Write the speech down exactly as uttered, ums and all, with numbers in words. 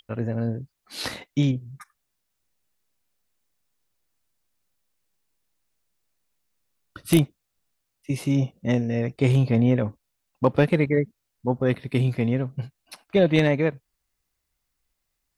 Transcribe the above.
La risa con- Y sí, sí, sí, el, el que es ingeniero. ¿Vos podés creer que, vos podés creer que es ingeniero? Que no tiene nada que ver.